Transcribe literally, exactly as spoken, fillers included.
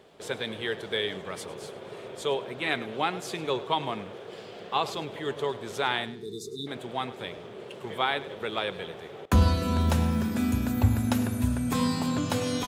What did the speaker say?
Sitting here today in Brussels. So again, one single common Alstom Pure Torque design that is aimed to one thing: provide reliability.